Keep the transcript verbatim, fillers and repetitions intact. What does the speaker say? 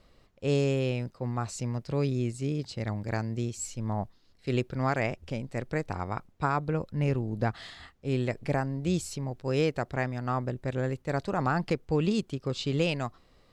e con Massimo Troisi c'era un grandissimo Philippe Noiret che interpretava Pablo Neruda, il grandissimo poeta, premio Nobel per la letteratura, ma anche politico cileno,